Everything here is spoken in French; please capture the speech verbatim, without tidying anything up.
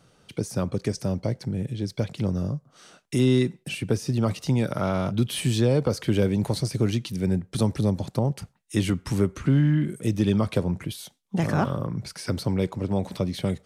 Je sais pas si c'est un podcast à impact, mais j'espère qu'il en a un. Et je suis passé du marketing à d'autres sujets parce que j'avais une conscience écologique qui devenait de plus en plus importante et je pouvais plus aider les marques à vendre plus. D'accord. Euh, parce que ça me semblait complètement en contradiction avec